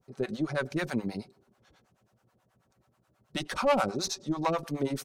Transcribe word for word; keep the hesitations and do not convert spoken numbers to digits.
that you have given me, because you loved me